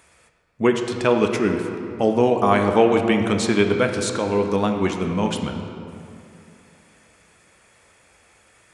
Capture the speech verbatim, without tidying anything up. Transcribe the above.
which, to tell the truth, although I have always been considered a better scholar of the language than most men,